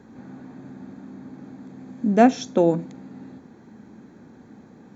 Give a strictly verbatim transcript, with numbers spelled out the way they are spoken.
да что